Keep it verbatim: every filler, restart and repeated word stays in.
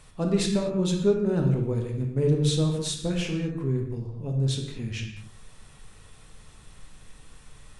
Andy was a good man at a wedding and made himself especially agreeable on this occasion.